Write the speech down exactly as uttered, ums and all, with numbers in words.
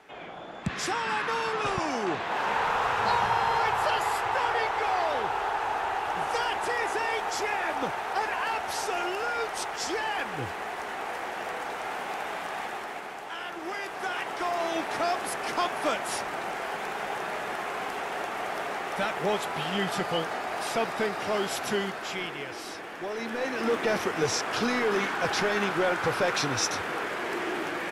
Çalhanoğlu! Oh, it's a stunning goal! That is a gem! An absolute gem! And with that goal comes comfort. That was beautiful. Something close to genius. Well, he made it look effortless. Clearly a training ground perfectionist.